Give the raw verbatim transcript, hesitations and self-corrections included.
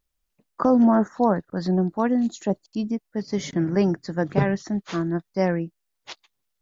Culmore Fort was an important strategic position linked to the garrison town of Derry.